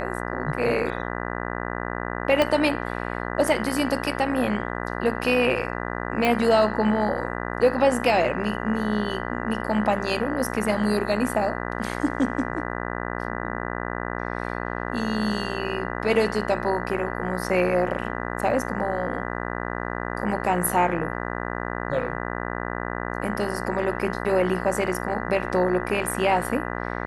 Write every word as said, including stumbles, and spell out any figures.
como que... Pero también, o sea, yo siento que también lo que me ha ayudado como... Lo que pasa es que, a ver, mi, mi, mi compañero no es que sea muy organizado. Y... Pero yo tampoco quiero como ser, ¿sabes? Como, como cansarlo. Claro. Entonces, como lo que yo elijo hacer es como ver todo lo que él sí hace